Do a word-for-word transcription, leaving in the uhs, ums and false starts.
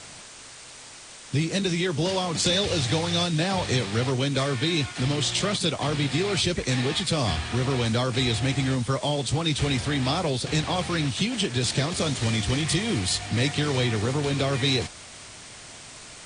The end-of-the-year blowout sale is going on now at Riverwind R V, the most trusted R V dealership in Wichita. Riverwind R V is making room for all twenty twenty-three models and offering huge discounts on twenty twenty-twos. Make your way to Riverwind R V at